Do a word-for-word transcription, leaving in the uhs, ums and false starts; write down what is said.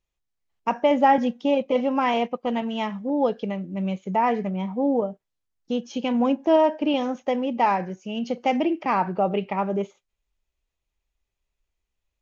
Apesar de que teve uma época na minha rua, aqui na, na minha cidade, na minha rua, que tinha muita criança da minha idade, assim, a gente até brincava, igual brincava desse